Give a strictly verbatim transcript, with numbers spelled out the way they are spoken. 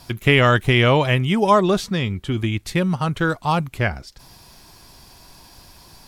at K R K O, and you are listening to the Tim Hunter Oddcast.